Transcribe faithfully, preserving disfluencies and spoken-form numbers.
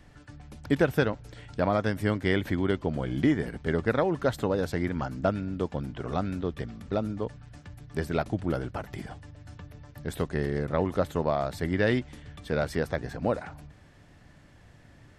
Y tercero, llama la atención que él figure como el líder, pero que Raúl Castro vaya a seguir mandando, controlando, templando desde la cúpula del partido. Esto que Raúl Castro va a seguir ahí será así hasta que se muera.